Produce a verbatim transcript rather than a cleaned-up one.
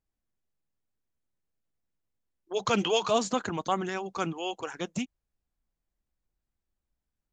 ووك اند ووك قصدك، المطاعم اللي هي ووك اند ووك والحاجات دي؟